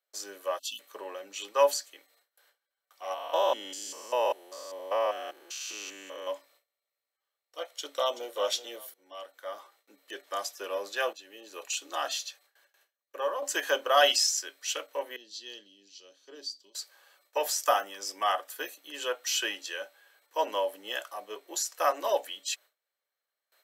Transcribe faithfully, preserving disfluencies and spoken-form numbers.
nazywać ich królem żydowskim. A oni tak czytamy właśnie w Marka piętnasty rozdział dziewiąty do trzynastego. Prorocy hebrajscy przepowiedzieli, że Chrystus powstanie z martwych i że przyjdzie ponownie, aby ustanowić